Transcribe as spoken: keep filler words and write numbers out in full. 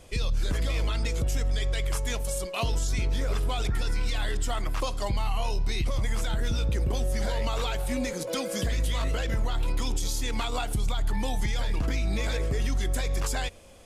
And me and my nigga tripping, they think it's still for some old shit. But it's probably cause he out here trying to fuck on my old bitch. Niggas out here looking boofy, want my life, you niggas doofies. Bitch, my baby rockin' Gucci shit, my life is like a movie on the beat, nigga. And you can take the chain.